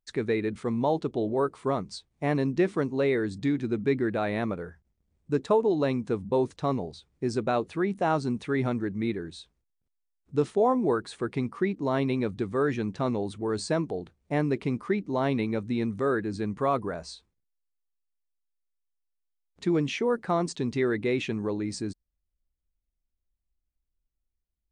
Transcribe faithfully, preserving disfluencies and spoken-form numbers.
excavated from multiple work fronts and in different layers due to the bigger diameter. The total length of both tunnels is about three thousand three hundred meters. The formworks for concrete lining of diversion tunnels were assembled and the concrete lining of the invert is in progress. To ensure constant irrigation releases,